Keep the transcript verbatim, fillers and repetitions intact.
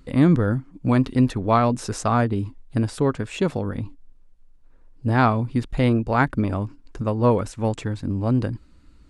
Amber went into wild society in a sort of chivalry. Now he's paying blackmail to the lowest vultures in London.